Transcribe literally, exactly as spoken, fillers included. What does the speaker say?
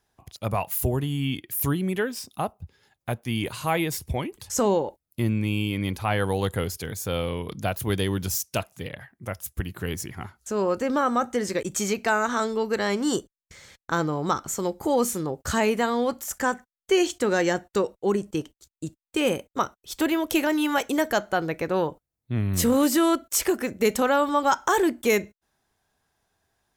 about forty-three meters up at the highest point. So in the in the entire roller coaster. So that's where they were just stuck there. That's pretty crazy, huh? そうでまあ待ってる時間いちじかんはんごぐらいにあのまあそのコースの階段を使って人がやっと降りていってまあ一人も怪我人はいなかったんだけど、うん、頂上近くでトラウマがあるけ